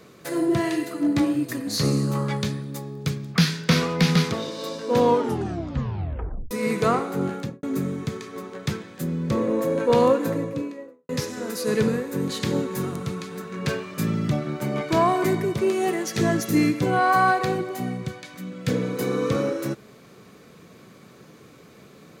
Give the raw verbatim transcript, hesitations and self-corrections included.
Tomé con mi canción. Por diga, porque quieres hacerme llorar, porque quieres castigarme.